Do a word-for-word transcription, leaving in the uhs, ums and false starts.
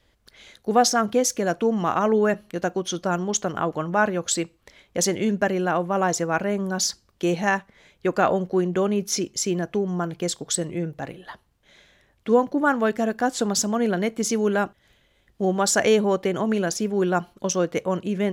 Kuvassa on keskellä tumma alue, jota kutsutaan mustan aukon varjoksi, ja sen ympärillä on valaiseva rengas, kehä, joka on kuin donitsi siinä tumman keskuksen ympärillä. Tuon kuvan voi käydä katsomassa monilla nettisivuilla, muun muassa E H T:n omilla sivuilla. Osoite on event